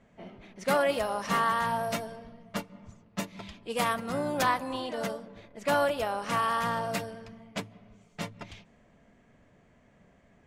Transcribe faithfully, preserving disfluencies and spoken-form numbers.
Let's go to your house. You got a moon rock needle. Let's go to your house.